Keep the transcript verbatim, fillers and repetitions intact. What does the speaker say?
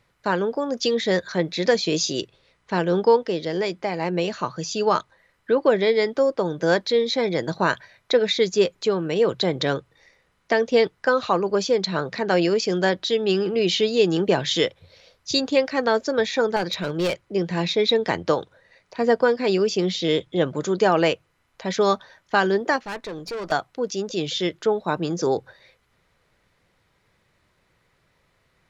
法轮功的精神很值得学习，法轮功给人类带来美好和希望。如果人人都懂得真善忍的话，这个世界就没有战争。当天刚好路过现场，看到游行的知名律师叶宁表示，今天看到这么盛大的场面，令他深深感动。他在观看游行时忍不住掉泪。他说，法轮大法拯救的不仅仅是中华民族，